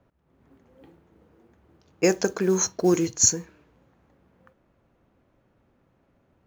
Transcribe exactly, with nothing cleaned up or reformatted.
это клюв курицы.